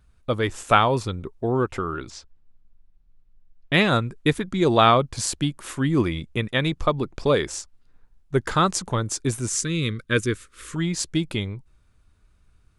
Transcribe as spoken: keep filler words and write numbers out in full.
of a thousand orators. And if it be allowed to speak freely in any public place, the consequence is the same as if free speaking